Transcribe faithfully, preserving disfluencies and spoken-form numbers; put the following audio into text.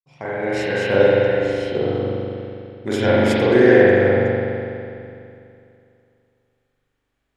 حياة الشاشات مش مش مش طبيعي يعني.